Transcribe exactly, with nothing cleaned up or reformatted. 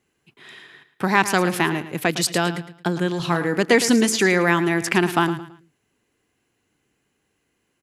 Perhaps I would have found it if I just dug a little harder, but there's some mystery around there. It's kind of fun.